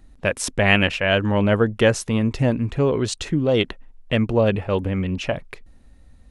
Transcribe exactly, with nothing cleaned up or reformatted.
That Spanish admiral never guessed the intent until it was too late, and blood held him in check.